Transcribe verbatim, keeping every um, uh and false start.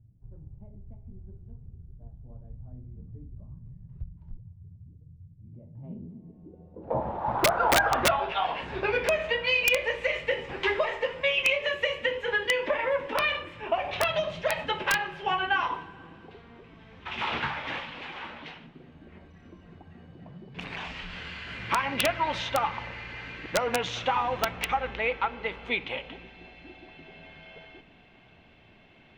from ten seconds of looking. That's why they pay me the big bucks. You get paid. No, no! Request immediate assistance! Request immediate assistance and a new pair of pants! I cannot stress the pants one enough! I'm General Stahl, known as Stahl the currently undefeated.